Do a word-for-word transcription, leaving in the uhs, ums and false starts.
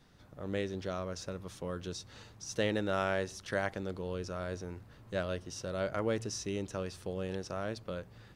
Amazing job. I said it before, just staying in the eyes, tracking the goalie's eyes. And, yeah, like you said, I, I wait to see until he's fully in his eyes. But,